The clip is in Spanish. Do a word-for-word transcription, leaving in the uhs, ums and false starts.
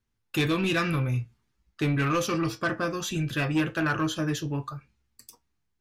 Quedó mirándome, temblorosos los párpados y entreabierta la rosa de su boca.